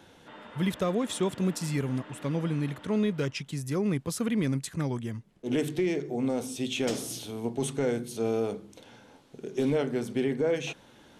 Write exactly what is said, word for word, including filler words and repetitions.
В лифтовой все автоматизировано. Установлены электронные датчики, сделанные по современным технологиям. Лифты у нас сейчас выпускаются энергосберегающие.